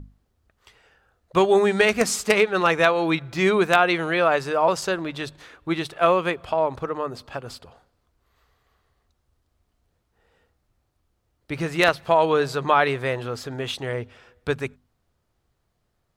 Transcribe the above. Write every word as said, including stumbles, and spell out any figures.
But when we make a statement like that, what we do without even realizing it, all of a sudden we just we just elevate Paul and put him on this pedestal. Because yes, Paul was a mighty evangelist and missionary, but the